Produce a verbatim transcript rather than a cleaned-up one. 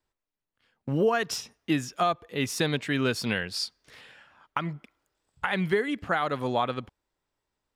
What is up, Asymmetry listeners? I'm I'm very proud of a lot of the